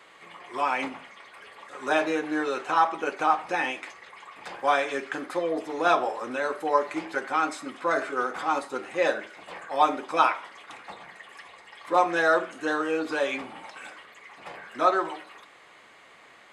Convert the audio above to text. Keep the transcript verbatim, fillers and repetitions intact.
line let in near the top of the top tank, why it controls the level and therefore it keeps a constant pressure, a constant head on the clock. From there, there is a another